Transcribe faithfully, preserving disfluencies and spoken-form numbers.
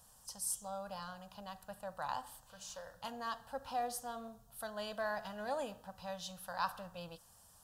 to slow down and connect with their breath. For sure. And that prepares them for labor and really prepares you for after the baby.